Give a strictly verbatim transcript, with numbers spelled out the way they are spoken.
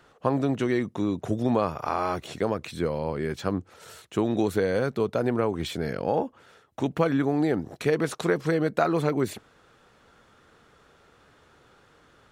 황등 쪽에 그 고구마, 아, 기가 막히죠. 예, 참 좋은 곳에 또 따님을 하고 계시네요. 구팔일공님, 케이비에스 쿨 에프엠의 딸로 살고 있습니다.